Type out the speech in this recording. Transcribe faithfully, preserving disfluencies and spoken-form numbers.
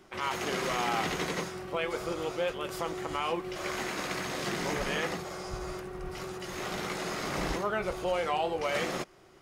have to uh, play with it a little bit, let some come out, pull it in. And we're going to deploy it all the way.